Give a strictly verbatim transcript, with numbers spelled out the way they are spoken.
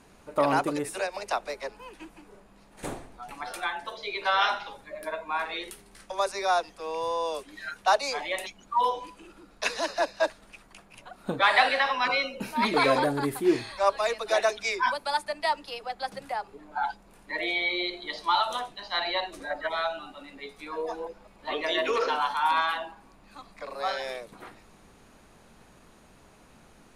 Kenapa tidur emang capek kan? Masih ngantuk sih kita, gara-gara kemarin. Oh, masih ngantuk. Iya. Tadi. Kalian itu. Begadang kita kemarin. Begadang review. Ngapain begadang Ki? Buat balas dendam Ki, buat balas dendam. Dari ya semalam lah kita seharian begadang, nontonin review, belajar dari kesalahan. Keren.